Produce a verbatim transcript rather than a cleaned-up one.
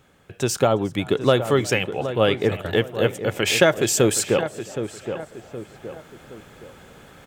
this guy would be good. Like, for example, like if, if, if, if a chef is so skilled,